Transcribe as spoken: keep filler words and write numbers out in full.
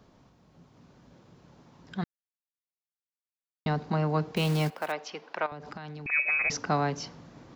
От моего пения коротит проводка, не буду рисковать.